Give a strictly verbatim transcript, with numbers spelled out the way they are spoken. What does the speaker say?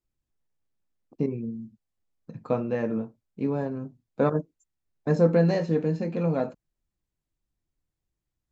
Sí, esconderlo. Y bueno, pero me, me sorprende eso. Yo pensé que los gatos